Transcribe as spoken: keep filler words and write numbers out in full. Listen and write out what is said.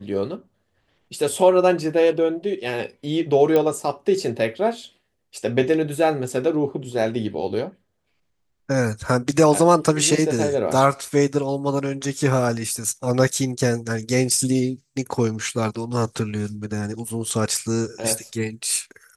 biliyor onu. İşte sonradan Jedi'ye döndü, yani iyi doğru yola saptığı için tekrar işte bedeni düzelmese de ruhu düzeldi gibi oluyor. Evet. Ha, bir de o Yani zaman tabii ilginç şeydi. detayları var. Darth Vader olmadan önceki hali işte Anakin'ken yani gençliğini koymuşlardı. Onu hatırlıyorum bir de yani uzun saçlı işte Evet. genç